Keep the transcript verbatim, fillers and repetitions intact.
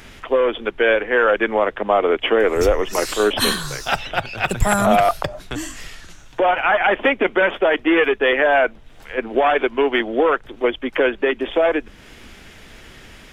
clothes and the bad hair, I didn't want to come out of the trailer. That was my first instinct. The perm. Uh, but I, I think the best idea that they had and why the movie worked was because they decided